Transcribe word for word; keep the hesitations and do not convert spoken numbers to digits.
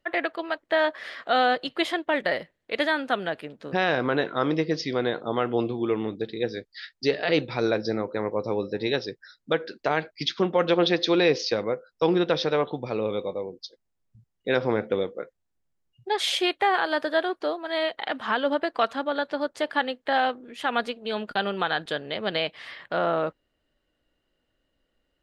এরকম একটা ইকুয়েশন পাল্টায়, এটা জানতাম না কিন্তু। হ্যাঁ মানে আমি দেখেছি মানে আমার বন্ধুগুলোর মধ্যে, ঠিক আছে, যে এই ভাল লাগছে না ওকে আমার কথা বলতে, ঠিক আছে, বাট তার কিছুক্ষণ পর যখন সে চলে এসেছে আবার, তখন কিন্তু তার সাথে আবার খুব ভালোভাবে কথা বলছে, এরকম একটা ব্যাপার। না সেটা আলাদা, জানো তো মানে আহ, ভালোভাবে কথা বলা তো হচ্ছে খানিকটা সামাজিক নিয়ম কানুন মানার জন্যে, মানে